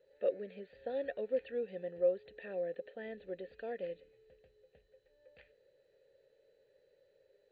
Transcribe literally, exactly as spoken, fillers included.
But when his son overthrew him and rose to power, the plans were discarded.